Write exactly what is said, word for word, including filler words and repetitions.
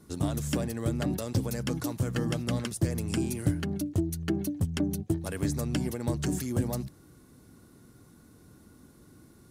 There's man who fighting around, I'm down to whenever come further, I'm known, I'm standing here. But there is no need anyone to fear anyone.